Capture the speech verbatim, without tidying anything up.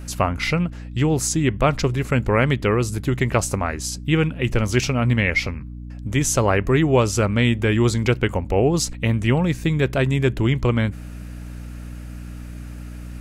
function, you will see a bunch of different parameters that you can customize, even a transition animation. This uh, library was uh, made uh, using Jetpack Compose, and the only thing that I needed to implement